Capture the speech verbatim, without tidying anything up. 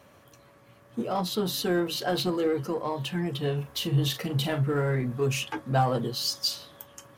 He also serves as a lyrical alternative to his contemporary bush balladists.